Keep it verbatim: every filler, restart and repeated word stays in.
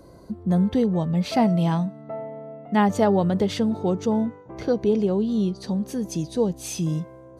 能对我们善良，那在我们的生活中特别留意从自己做起，